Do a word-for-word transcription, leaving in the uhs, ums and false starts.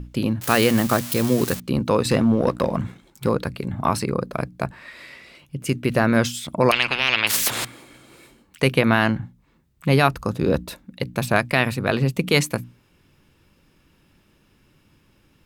korjattiin tai ennen kaikkea muutettiin toiseen muotoon joitakin asioita. Että, että sitten pitää myös olla niin kuin valmis tekemään ne jatkotyöt, että sä kärsivällisesti kestät